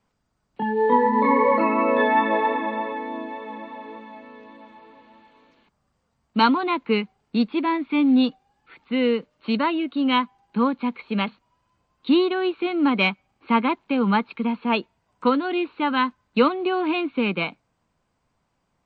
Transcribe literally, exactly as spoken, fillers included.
まもなくいちばん線に普通千葉行きが到着します。黄色い線まで下がってお待ちください。この列車はよん両編成で